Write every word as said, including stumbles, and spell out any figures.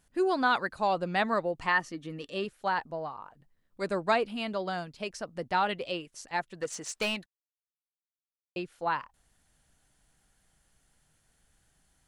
Who will not recall the memorable passage in the A-flat Ballade, where the right hand alone takes up the dotted eighths after the sustained A-flat?